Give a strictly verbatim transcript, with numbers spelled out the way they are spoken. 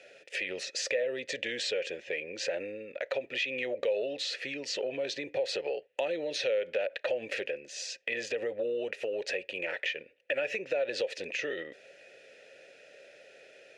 feels scary to do certain things, and accomplishing your goals feels almost impossible. I once heard that confidence is the reward for taking action, and I think that is often true.